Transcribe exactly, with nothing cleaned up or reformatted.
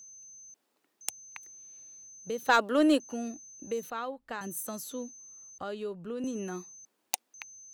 Befah bluni kun befah ukan sansu oyo bluni na.